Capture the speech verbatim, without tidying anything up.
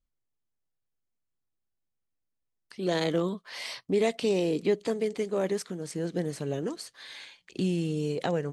Claro, mira que yo también tengo varios conocidos venezolanos y, ah, bueno,